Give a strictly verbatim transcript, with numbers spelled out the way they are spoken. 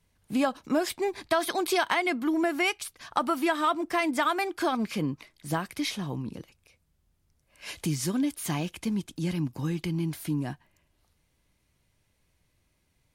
Wir möchten, dass uns hier eine Blume wächst, aber wir haben kein Samenkörnchen, sagte Schlaumirlek. Die Sonne zeigte mit ihrem goldenen Finger.